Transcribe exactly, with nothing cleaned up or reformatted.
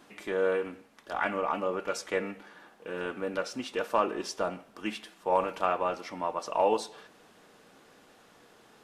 Der eine oder andere wird das kennen. Wenn das nicht der Fall ist, dann bricht vorne teilweise schon mal was aus.